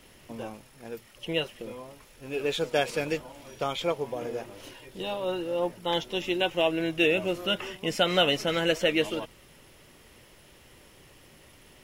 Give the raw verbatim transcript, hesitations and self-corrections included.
Onda. Yəni kim yazıb ki? Rəşad dərslərində danışıraq bu barədə. Ya o, o danışdığı şeylər problemi deyil. Prosta insanlar var. İnsanlar hələ səviyyəsi